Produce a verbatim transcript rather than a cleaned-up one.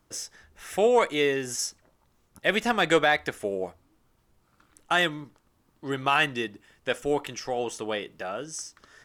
Four is, every time I go back to four, I am reminded that four controls the way it does.